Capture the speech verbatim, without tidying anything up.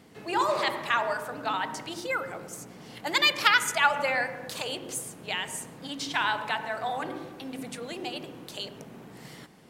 We all have power from God to be heroes. And then I passed out their capes. Yes, each child got their own individually made cape.